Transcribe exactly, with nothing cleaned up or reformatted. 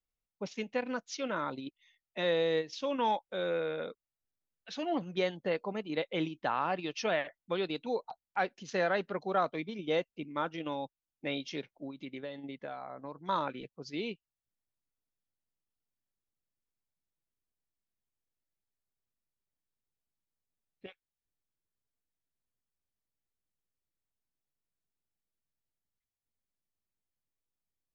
queste internazionali eh, sono, eh, sono un ambiente, come dire, elitario, cioè, voglio dire, tu hai- ti sarai procurato i biglietti, immagino, nei circuiti di vendita normali e così. Sì.